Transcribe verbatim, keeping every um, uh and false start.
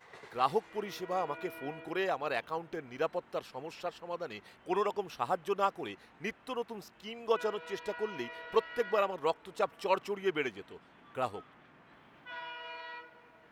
গ্রাহক পরিষেবা আমাকে ফোন করে আমার অ্যাকাউন্টের নিরাপত্তার সমস্যার সমাধানে কোনো রকম সাহায্য না করে নিত্য নতুন স্কিম গচানোর চেষ্টা করলেই প্রত্যেকবার আমার রক্তচাপ চড়চড়িয়ে বেড়ে যেত। গ্রাহক